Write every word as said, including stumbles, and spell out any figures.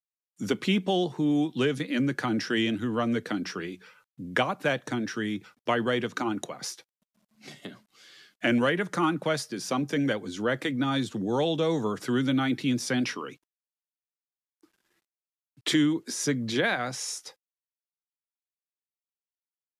The people who live in the country and who run the country got that country by right of conquest. Yeah. And right of conquest is something that was recognized world over through the nineteenth century. To suggest